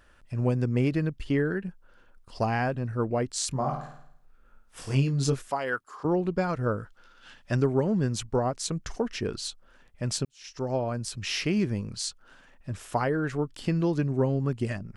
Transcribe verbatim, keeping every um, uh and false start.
And when the maiden appeared, clad in her white smock, flames of fire curled about her, and the Romans brought some torches and some straw and some shavings, and fires were kindled in Rome again.